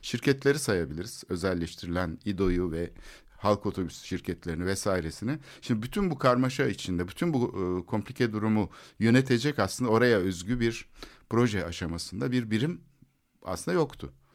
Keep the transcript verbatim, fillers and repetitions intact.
Şirketleri sayabiliriz. Özelleştirilen İDO'yu ve halk otobüs şirketlerini vesairesini. Şimdi bütün bu karmaşa içinde, bütün bu e, komplike durumu yönetecek aslında oraya özgü bir proje aşamasında bir birim aslında yoktu.